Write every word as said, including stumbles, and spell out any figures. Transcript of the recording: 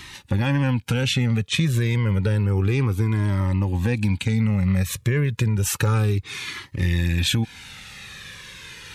וגם אם הם טרשיים וצ'יזיים, הם עדיין מעולים. אז הנה הנורווגים קיינו עם Spirit in the Sky, שהוא